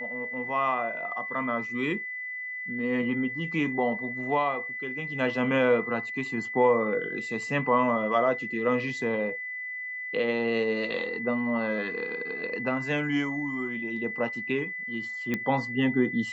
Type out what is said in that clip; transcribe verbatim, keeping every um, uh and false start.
on, on va apprendre à jouer. Mais je me dis que bon, pour pouvoir, pour quelqu'un qui n'a jamais pratiqué ce sport, c'est simple. Hein, voilà, tu te rends juste euh, euh, dans, euh, dans un lieu où il est, il est pratiqué. Et je pense bien que ici,